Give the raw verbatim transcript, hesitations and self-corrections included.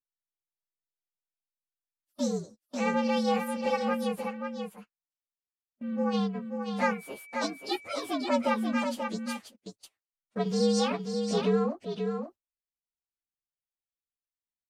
Sí, la melodía es súper armoniosa, armoniosa. Bueno, bueno. Entonces, ¿en qué país se encuentra Machu Picchu? Bolivia, Perú, Perú.